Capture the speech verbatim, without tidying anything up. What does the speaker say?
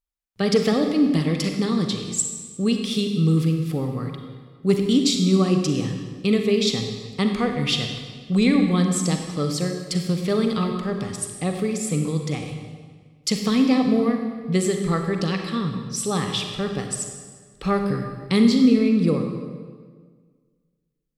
By developing better technologies, we keep moving forward. With each new idea, innovation, and partnership, we're one step closer to fulfilling our purpose every single day. To find out more, visit parker.com slash purpose. Parker, engineering your